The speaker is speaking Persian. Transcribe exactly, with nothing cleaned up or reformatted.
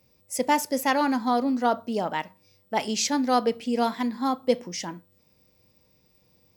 سپس پسران هارون را بیاور و ایشان را به پیراهنها بپوشان.